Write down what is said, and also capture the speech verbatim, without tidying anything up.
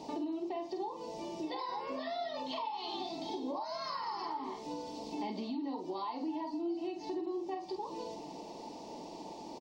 The Moon Festival? The mooncake! Wow! And do you know why we have mooncakes for the Moon Festival?